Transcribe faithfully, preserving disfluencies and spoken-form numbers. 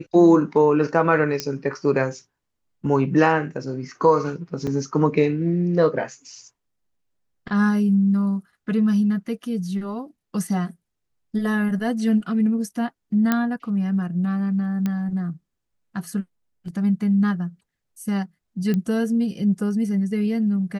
pulpo, los camarones son texturas muy blandas o viscosas, entonces es como que mm, no, gracias. Ay, no, pero imagínate que yo, o sea, la verdad, yo, a mí no me gusta nada la comida de mar, nada, nada, nada, nada, absolutamente nada. O sea, yo en todos mi, en todos mis años de vida nunca